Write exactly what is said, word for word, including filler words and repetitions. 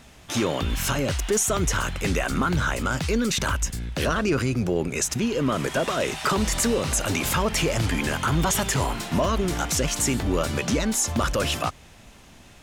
Region feiert bis Sonntag in der Mannheimer Innenstadt. Radio Regenbogen ist wie immer mit dabei. Kommt zu uns an die V T M-Bühne am Wasserturm. Morgen ab sechzehn Uhr mit Jens macht euch warm.